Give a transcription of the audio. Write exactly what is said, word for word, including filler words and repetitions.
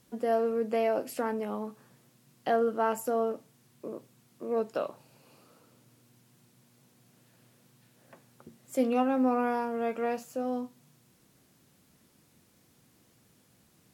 del rodeo extraño, el vaso roto. Señora Mora regresó